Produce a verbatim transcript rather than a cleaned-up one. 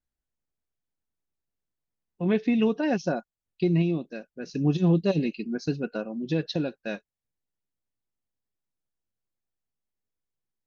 तुम्हें फील होता है ऐसा कि नहीं होता है? वैसे मुझे होता है, लेकिन मैं सच बता रहा हूँ, मुझे अच्छा लगता है।